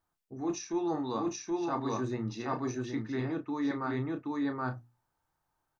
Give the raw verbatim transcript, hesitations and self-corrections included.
Вут ҫулӑмлӑ ҫапӑҫусенче шикленӳ туйӑмӗ.